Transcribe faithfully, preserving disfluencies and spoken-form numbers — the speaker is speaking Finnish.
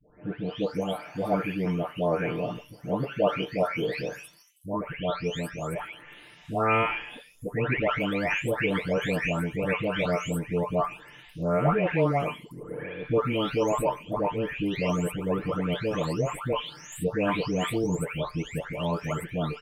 Nyt jos vähän, vähän hinnat vaihellaan. Monet vastuuosia. Monet vastuuosia. Mä, jos mä sit lähtee meidän vastuuosia eteenpäin, niin tuoda sen verran, että niin tuota, lähiaikoina tosiaan tuolla ovat ensi viikolla, niin tulee lisätä meidän seuraava jakso. Ja se on tosiaan kuuluiset vastuuosia aikaa, niin se